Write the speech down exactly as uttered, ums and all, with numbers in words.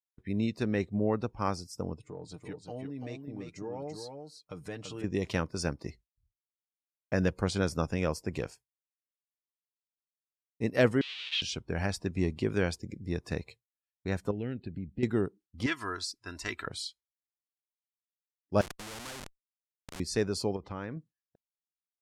If you need to make more deposits than withdrawals, if you're if only you're making only withdrawals, withdrawals, eventually the account is empty. And the person has nothing else to give. In every relationship, there has to be a give, there has to be a take. We have to learn to be bigger givers than takers. Like we say this all the time.